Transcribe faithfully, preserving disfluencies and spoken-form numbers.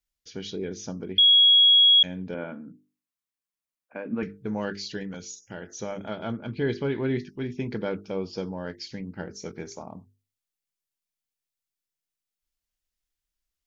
especially as somebody and um, uh, like the more extremist parts. So I, I'm I'm curious, what do, what do you what do you think about those uh, more extreme parts of Islam?